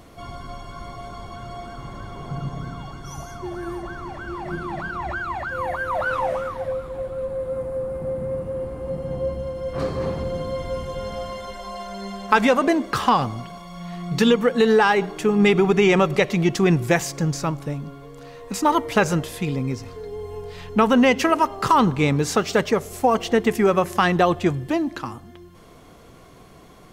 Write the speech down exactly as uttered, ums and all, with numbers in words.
Have you ever been conned, deliberately lied to, maybe with the aim of getting you to invest in something? It's not a pleasant feeling, is it? Now, the nature of a con game is such that you're fortunate if you ever find out you've been conned.